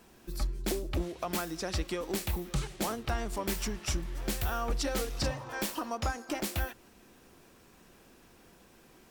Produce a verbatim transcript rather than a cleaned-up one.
Ooh, ooh, I'm a little shake your uku. One time for me, choo choo. Ah, uche uche, I'm a banker.